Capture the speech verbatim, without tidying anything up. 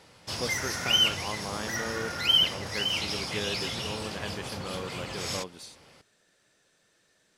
Plus first time like online mode, like all the characters seemed really good. There's the only one that had mission mode, like it was all just